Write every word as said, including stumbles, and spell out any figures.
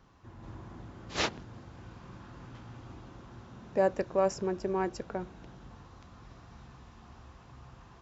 пятый класс математика